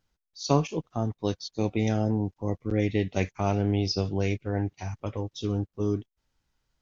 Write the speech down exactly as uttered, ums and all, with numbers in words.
Social conflicts go beyond incorporated dichotomies of labor and capital to include